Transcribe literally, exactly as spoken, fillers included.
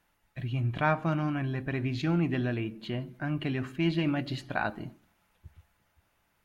Rientravano nelle previsioni della legge anche le offese ai magistrati.